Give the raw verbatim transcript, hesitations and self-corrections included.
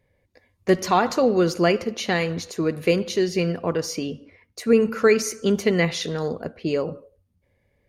The title was later changed to "Adventures in Odyssey" to increase international appeal.